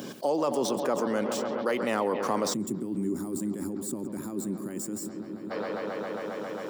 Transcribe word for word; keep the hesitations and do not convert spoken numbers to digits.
All levels of government right now are promising to build new housing to help solve the housing crisis.